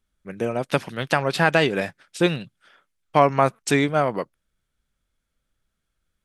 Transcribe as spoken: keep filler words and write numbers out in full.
เหมือนเดิมแล้วแต่ผมยังจำรสชาติได้อยู่เลยซึ่งพอมาซื้อมาแบบ